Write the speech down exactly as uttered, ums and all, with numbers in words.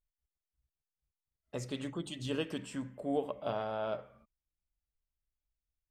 Est-ce que du coup tu dirais que tu cours euh,